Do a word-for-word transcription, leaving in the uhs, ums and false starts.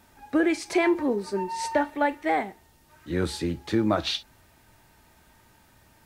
Buddhist temples and stuff like that. You'll see too much